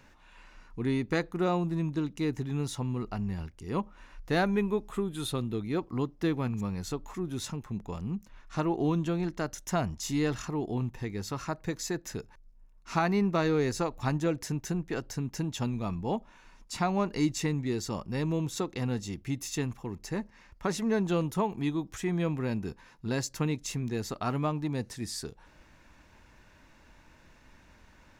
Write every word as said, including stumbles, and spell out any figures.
우리 백그라운드님들께 드리는 선물 안내할게요. 대한민국 크루즈 선도기업 롯데관광에서 크루즈 상품권, 하루 온종일 따뜻한 지엘 하루 온팩에서 핫팩 세트, 한인바이오에서 관절 튼튼 뼈 튼튼 전관보, 창원 에이치앤비에서 내 몸속 에너지 비트젠 포르테, 팔십 년 전통 미국 프리미엄 브랜드 레스토닉 침대에서 아르망디 매트리스,